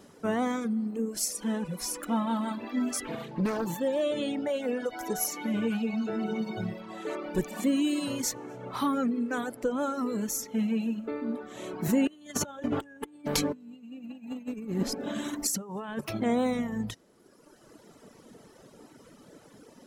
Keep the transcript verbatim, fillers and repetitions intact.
brand new set of scars. No, they may look the same, but these are not the same. These are dirty tears, so I can't